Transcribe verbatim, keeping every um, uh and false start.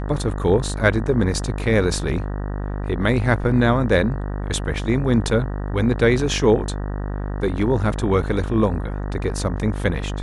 But of course, added the minister carelessly, it may happen now and then, especially in winter, when the days are short, that you will have to work a little longer to get something finished.